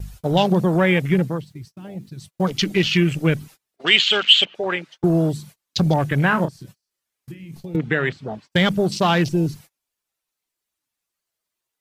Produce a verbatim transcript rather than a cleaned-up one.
along with an array of university scientists, point to issues with research supporting tools to mark analysis. They include very small sample sizes,